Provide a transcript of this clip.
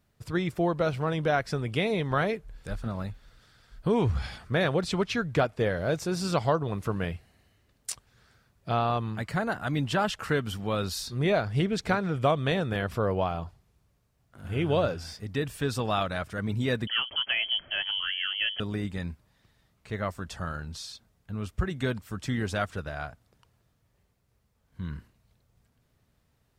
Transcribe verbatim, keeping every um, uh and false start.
three, four best running backs in the game, right? Definitely. Ooh, man, what's your, what's your gut there? That's, this is a hard one for me. Um, I kind of, I mean, Josh Cribbs was... Yeah, he was kind of the man there for a while. He uh, was. It did fizzle out after. I mean, he had the, the league in kickoff returns and was pretty good for two years after that. Hmm.